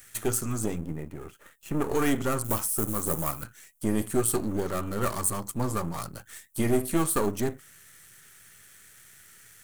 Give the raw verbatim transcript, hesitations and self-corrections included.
başkasını zengin ediyoruz. Şimdi orayı biraz bastırma zamanı. Gerekiyorsa uyaranları azaltma zamanı. Gerekiyorsa o cep